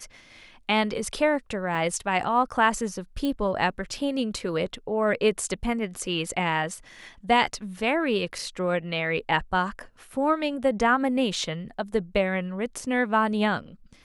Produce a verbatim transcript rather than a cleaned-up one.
sect, and is characterized by all classes of people appertaining to it or its dependencies as that very extraordinary epoch forming the domination of the Baron Ritzner von Jung,